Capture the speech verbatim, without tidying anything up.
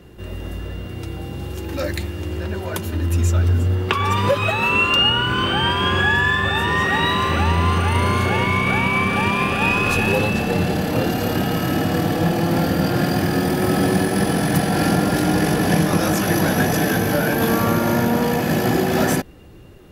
Look, I know what infinity sign is.